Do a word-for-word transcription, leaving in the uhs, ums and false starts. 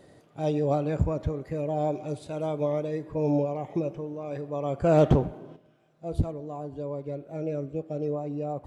أيها الإخوة الكرام، السلام عليكم ورحمة الله وبركاته. أسأل الله عز وجل أن يرزقني وإياكم